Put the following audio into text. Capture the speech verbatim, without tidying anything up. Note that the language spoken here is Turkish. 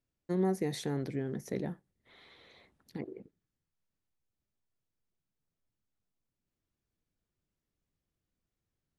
İnanılmaz yaşlandırıyor mesela. Hani